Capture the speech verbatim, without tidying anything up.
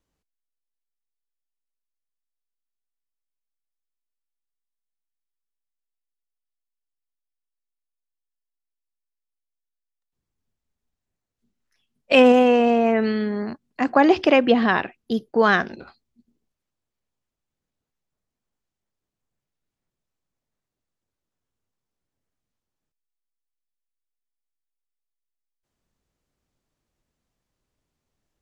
Em, ¿a cuáles querés viajar y cuándo?